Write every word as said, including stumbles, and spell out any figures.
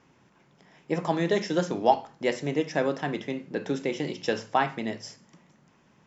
if a commuter chooses to walk the estimated travel time between the two stations is just five minutes